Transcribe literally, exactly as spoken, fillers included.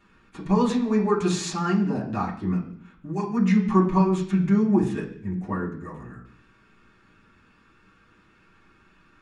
Supposing we were to sign that document, what would you propose to do with it? Inquired the governor.